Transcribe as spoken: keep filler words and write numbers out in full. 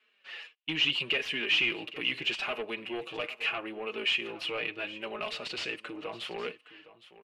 Usually you can get through the shield, but you could just have a Windwalker like carry one of those shields, right, and then no one else has to save cooldowns for it.